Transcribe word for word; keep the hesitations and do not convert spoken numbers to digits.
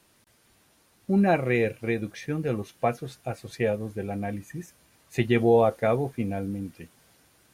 Una re-reducción de los pasos asociados del análisis se llevó a cabo finalmente.